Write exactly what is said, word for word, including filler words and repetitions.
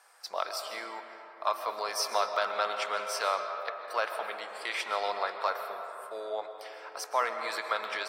Smart S Q, uh, formerly Smart Band Management, uh, a platform and educational online platform for aspiring music managers